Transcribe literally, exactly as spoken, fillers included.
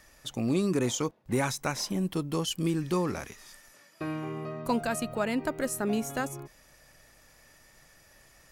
con un ingreso de hasta ciento dos mil dólares. Con casi cuarenta prestamistas,